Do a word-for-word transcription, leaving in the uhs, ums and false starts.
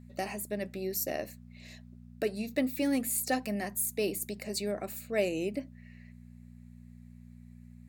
that has been abusive, but you've been feeling stuck in that space because you're afraid